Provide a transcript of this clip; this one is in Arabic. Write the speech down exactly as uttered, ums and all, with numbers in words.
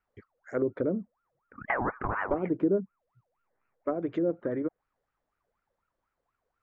حلو الكلام. بعد كده بعد كده تقريبا